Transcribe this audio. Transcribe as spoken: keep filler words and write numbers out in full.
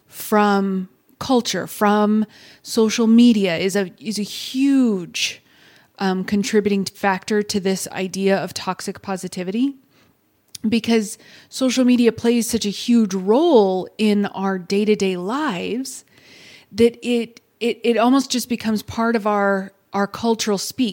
from culture, from social media is a is a huge um, contributing factor to this idea of toxic positivity, because social media plays such a huge role in our day-to-day lives that it it it almost just becomes part of our our cultural speak.